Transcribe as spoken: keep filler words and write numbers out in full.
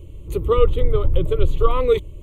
It's approaching, the, it's in a strongly